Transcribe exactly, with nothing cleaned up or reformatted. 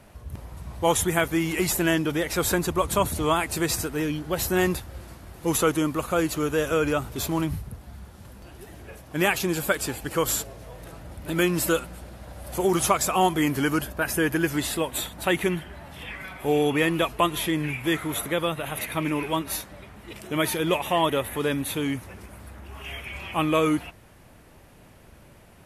Whilst we have the eastern end of the Excel Centre blocked off, there are activists at the western end also doing blockades. We were there earlier this morning. And the action is effective because it means that for all the trucks that aren't being delivered, that's their delivery slots taken, or we end up bunching vehicles together that have to come in all at once. It makes it a lot harder for them to unload